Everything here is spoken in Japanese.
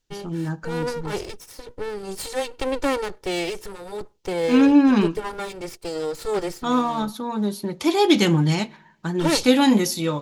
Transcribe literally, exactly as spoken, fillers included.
そんな感じです。うん、一度行ってみたいなっていつも思って行けてはないんですけど、そうですね。ああ、そうですね。テレビでもね、あの、はい。してるんですよ。